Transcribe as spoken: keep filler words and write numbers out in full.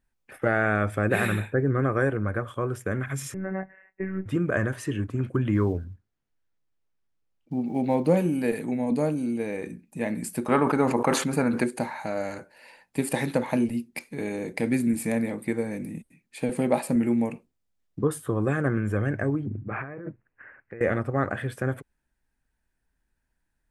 ف... فلا انا محتاج ان انا اغير المجال خالص، لان حاسس ان انا الروتين بقى نفس الروتين كل يوم. و- وموضوع ال... وموضوع ال... يعني استقرار وكده، ما فكرش مثلا تفتح آه، تفتح انت محل ليك آه، كبزنس يعني او كده يعني؟ شايفه يبقى احسن مليون مرة. بص والله انا من زمان قوي بحارب. إيه، انا طبعا اخر سنه